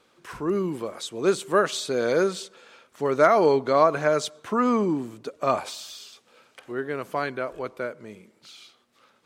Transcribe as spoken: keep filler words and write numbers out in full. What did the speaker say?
Prove us. Well, this verse says, for thou, O God, hast proved us. We're going to find out what that means.